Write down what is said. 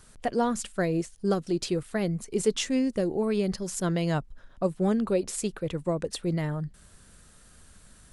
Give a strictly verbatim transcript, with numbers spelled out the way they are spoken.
That last phrase, lovely to your friends, is a true though oriental summing up of one great secret of Robert's renown.